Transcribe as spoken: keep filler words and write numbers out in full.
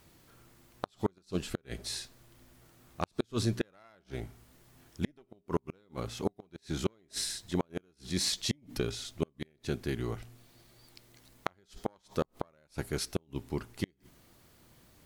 as coisas são diferentes. As pessoas interagem, lidam com problemas ou com decisões de maneiras distintas do ambiente anterior. A resposta para essa questão do porquê